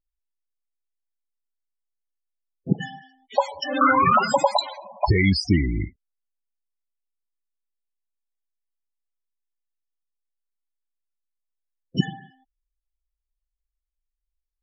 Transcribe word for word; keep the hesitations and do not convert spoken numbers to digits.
Tasty.